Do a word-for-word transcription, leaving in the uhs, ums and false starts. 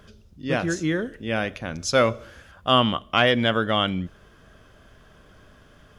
yes. with your ear? Yeah, I can. So um, I had never gone